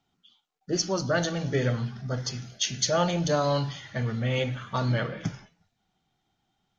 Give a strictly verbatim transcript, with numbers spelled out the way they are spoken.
This was Benjamin Beetham, but she turned him down and remained unmarried.